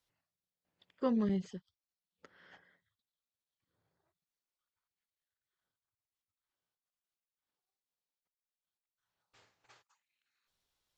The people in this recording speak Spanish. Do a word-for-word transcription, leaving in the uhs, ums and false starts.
¿Cómo es eso?